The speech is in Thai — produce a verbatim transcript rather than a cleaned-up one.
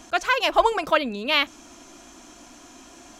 ก็ใช่ไงเพราะมึงเป็นคนอย่างนี้ไง